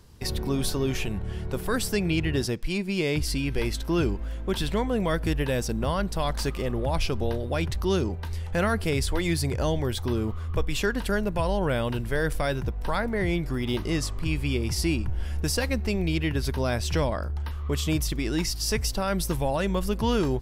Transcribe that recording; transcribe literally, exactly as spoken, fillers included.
glue solution. The first thing needed is a P V A C based glue, which is normally marketed as a non-toxic and washable white glue. In our case, we're using Elmer's glue, but be sure to turn the bottle around and verify that the primary ingredient is P V A C. The second thing needed is a glass jar, which needs to be at least six times the volume of the glue